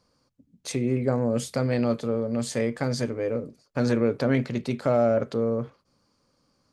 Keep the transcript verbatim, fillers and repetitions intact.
Sí, digamos, también otro, no sé, Cancerbero. Cancerbero también critica harto